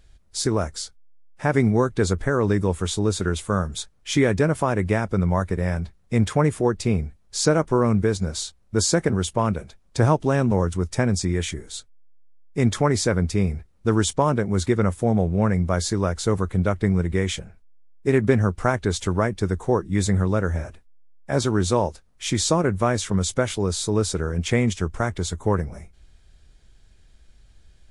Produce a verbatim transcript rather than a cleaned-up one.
Silex. Having worked as a paralegal for solicitors firms, she identified a gap in the market and, in twenty fourteen, set up her own business, The Second Respondent, to help landlords with tenancy issues. In twenty seventeen, the respondent was given a formal warning by Silex over conducting litigation. It had been her practice to write to the court using her letterhead. As a result, she sought advice from a specialist solicitor and changed her practice accordingly.